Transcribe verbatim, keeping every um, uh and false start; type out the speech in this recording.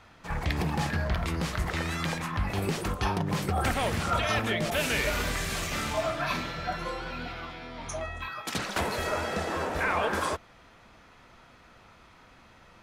Outstanding finish! Out!